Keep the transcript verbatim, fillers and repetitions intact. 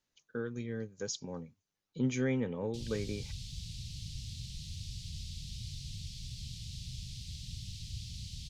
earlier this morning, injuring an old lady.